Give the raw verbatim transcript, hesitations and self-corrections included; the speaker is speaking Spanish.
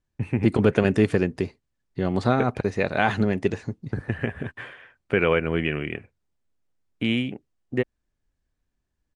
Y completamente diferente. Y vamos a apreciar. Ah, no mentiras. Pero bueno, muy bien, muy bien. Y